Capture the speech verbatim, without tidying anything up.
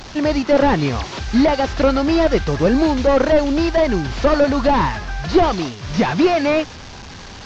El Mediterráneo, la gastronomía de todo el mundo reunida en un solo lugar. Yummy, ya viene.